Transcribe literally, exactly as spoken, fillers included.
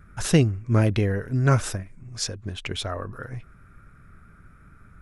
"A thing, my dear, nothing," said Mister Sowerberry.